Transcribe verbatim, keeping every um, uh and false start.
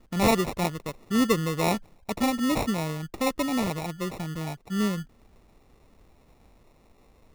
when I discovered that Reuben was there, I turned missionary and taught them in order every Sunday afternoon.